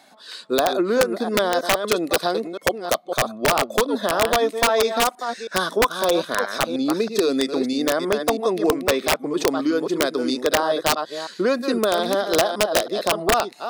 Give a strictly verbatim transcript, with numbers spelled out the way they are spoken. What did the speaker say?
และเลื่อนขึ้นมาครับจนกระทั่งพบกับคำว่าค้นหา Wi-Fi ครับหากว่าใครหาคำนี้ไม่เจอในตรงนี้นะไม่ต้องกังวลไปครับคุณผู้ชมเลื่อนขึ้นมาตรงนี้ก็ได้ครับเลื่อนขึ้นมาฮะและมาแตะที่คำว่า